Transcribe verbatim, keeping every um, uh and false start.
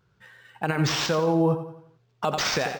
And I'm so upset